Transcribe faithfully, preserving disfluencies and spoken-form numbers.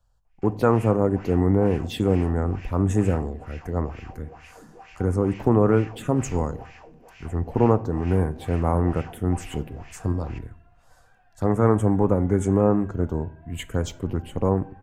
옷 장사를 하기 때문에 이 시간이면 밤시장에 갈 때가 많은데, 그래서 이 코너를 참 좋아해요. 요즘 코로나 때문에 제 마음 같은 주제도 참 많네요. 장사는 전보다 안 되지만 그래도 뮤지컬 식구들처럼